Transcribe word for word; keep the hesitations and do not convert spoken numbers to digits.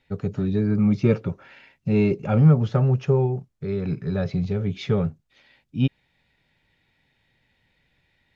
Lo que tú dices es muy cierto. Eh, a mí me gusta mucho el- la ciencia ficción.